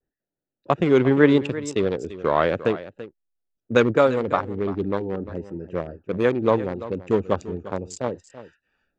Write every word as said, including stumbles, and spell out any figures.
I think it would have been really interesting to see when it was dry. I think they were going on about having really good long run pace in the dry, but the only long runs were George Russell and Carlos Sainz.